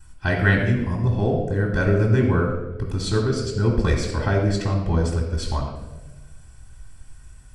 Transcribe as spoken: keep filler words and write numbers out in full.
I grant you, on the whole, they are better than they were, but the service is no place for highly strung boys like this one.